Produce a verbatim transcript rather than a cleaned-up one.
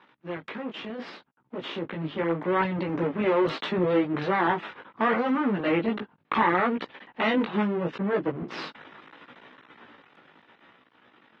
Their coaches, which you can hear grinding the wheels two leagues off, are illuminated, carved, and hung with ribbons.